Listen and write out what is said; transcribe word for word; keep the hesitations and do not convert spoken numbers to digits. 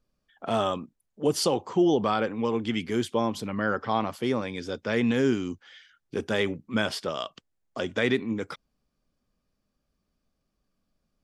Um, what's so cool about it and what'll give you goosebumps and Americana feeling is that they knew that they messed up. Like they didn't